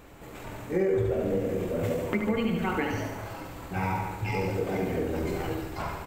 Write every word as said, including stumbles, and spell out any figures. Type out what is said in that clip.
Recording in progress. Nah,